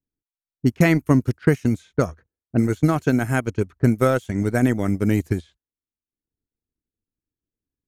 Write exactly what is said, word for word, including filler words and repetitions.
He came from patrician stock and was not in the habit of conversing with anyone beneath his